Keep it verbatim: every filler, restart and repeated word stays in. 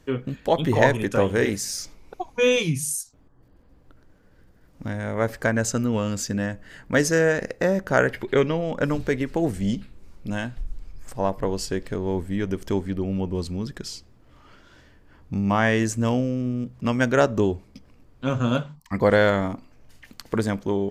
Um pop rap, talvez? Talvez. É, vai ficar nessa nuance, né? Mas é, é cara, tipo, eu não, eu não peguei pra ouvir, né? Falar pra você que eu ouvi, eu devo ter ouvido uma ou duas músicas. Mas não, não me agradou. Uhum. Agora, por exemplo,